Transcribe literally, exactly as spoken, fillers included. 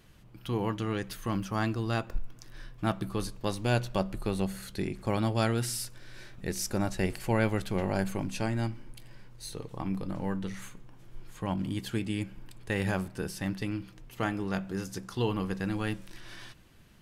to order it from Triangle Lab, not because it was bad, but because of the coronavirus. It's gonna take forever to arrive from China, so I'm gonna order f from E three D. They have the same thing. Triangle Lab is the clone of it anyway.